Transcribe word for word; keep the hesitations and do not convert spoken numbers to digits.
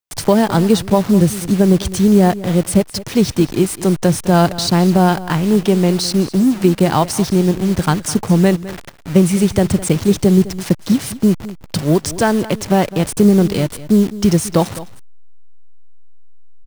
Vorher angesprochen, dass Ivermectin ja rezeptpflichtig ist und dass da scheinbar einige Menschen Umwege auf sich nehmen, um dran zu kommen. Wenn sie sich dann tatsächlich damit vergiften, droht dann etwa Ärztinnen und Ärzten, die das doch